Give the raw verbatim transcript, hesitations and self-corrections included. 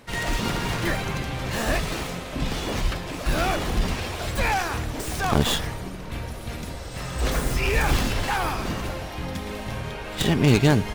Nice. She hit me again.